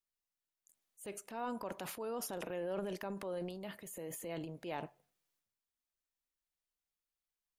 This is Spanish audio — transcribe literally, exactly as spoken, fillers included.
Se excavan cortafuegos alrededor del campo de minas que se desea limpiar.